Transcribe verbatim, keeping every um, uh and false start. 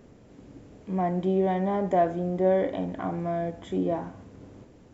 Manindra Davinder and Amartya